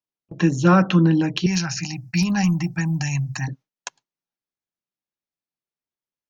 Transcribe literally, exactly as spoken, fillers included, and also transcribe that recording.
Battezzato nella Chiesa filippina indipendente.